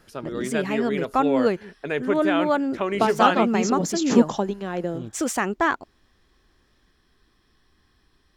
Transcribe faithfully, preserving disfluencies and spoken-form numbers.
những gì hay hơn về con người, luôn luôn tỏ rõ vào máy móc rất nhiều. Sự sáng tạo